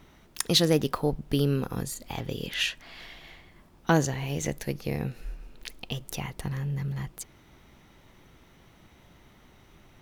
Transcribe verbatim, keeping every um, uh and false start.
És az egyik hobbim az evés. Az a helyzet, hogy egyáltalán nem látszik.